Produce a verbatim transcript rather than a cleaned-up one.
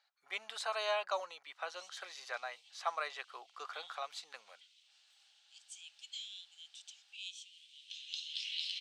बिन्दुसाराया गावनि बिफाजों सोरजिजानाय साम्रायजोखौ गोख्रों खालामसिनदोंमोन।